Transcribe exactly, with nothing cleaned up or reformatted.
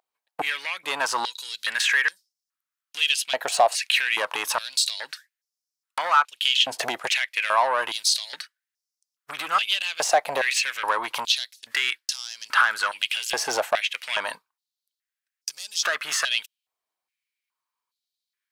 We are logged in as a local administrator. Latest Microsoft security updates are installed. All applications to be protected are already installed. We do not yet have a secondary server where we can check the date, time, and time zone because this is a fresh deployment. The managed I P setting